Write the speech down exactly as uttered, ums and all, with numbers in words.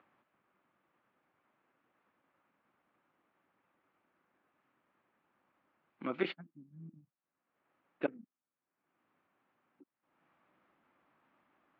ما فيش حد كان